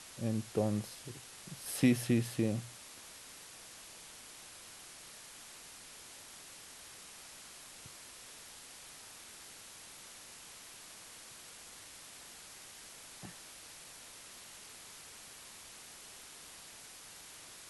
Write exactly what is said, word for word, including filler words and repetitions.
Entonces, sí, sí, sí.